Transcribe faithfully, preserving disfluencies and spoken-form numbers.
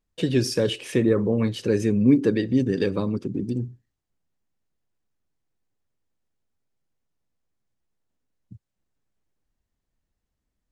disso, você acha que seria bom a gente trazer muita bebida e levar muita bebida?